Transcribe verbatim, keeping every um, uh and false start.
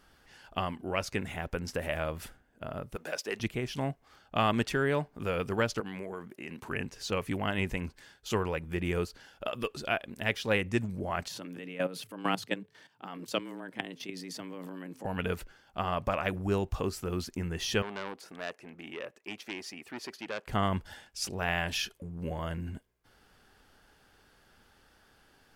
Um, Ruskin happens to have uh, the best educational uh, material. The the rest are more in print. So if you want anything sort of like videos, uh, those, I, actually I did watch some videos from Ruskin. Um, some of them are kind of cheesy, some of them are informative, uh, but I will post those in the show notes, and that can be at H V A C three sixty dot com slash one.